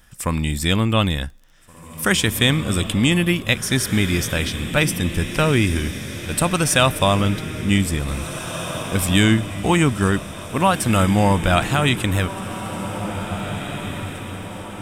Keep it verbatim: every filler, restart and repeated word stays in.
From New Zealand On Air. Fresh F M is a community access media station based in Te Tauihu, the top of the South Island, New Zealand. If you or your group would like to know more about how you can have